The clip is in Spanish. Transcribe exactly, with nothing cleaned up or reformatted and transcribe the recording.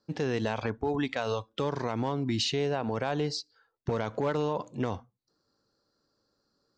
Presidente de la República Doctor Ramón Villeda Morales, por acuerdo No.